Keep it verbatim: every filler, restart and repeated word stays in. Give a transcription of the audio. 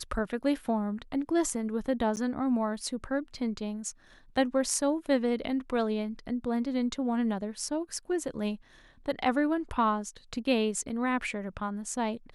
perfectly formed and glistened with a dozen or more superb tintings that were so vivid and brilliant and blended into one another so exquisitely that everyone paused to gaze enraptured upon the sight.